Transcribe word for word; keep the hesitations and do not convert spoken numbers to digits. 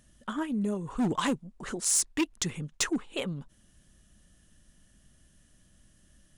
I know who. I will speak to him, to him.